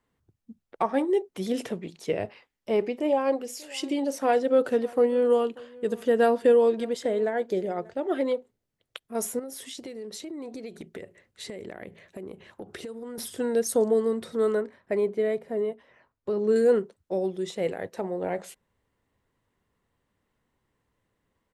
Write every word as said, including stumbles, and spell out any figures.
Aynı değil tabii ki. Eee, bir de, yani, biz sushi deyince sadece böyle California roll ya da Philadelphia roll gibi şeyler geliyor akla ama, hani, aslında sushi dediğimiz şey nigiri gibi şeyler. Hani, o pilavın üstünde somonun, tuna'nın, hani, direkt, hani, balığın olduğu şeyler tam olarak.